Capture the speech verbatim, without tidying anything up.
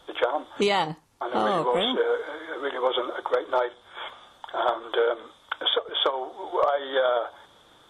the jam. Yeah. And it oh, really was. Uh, it really was a great night. And um, so, so I uh,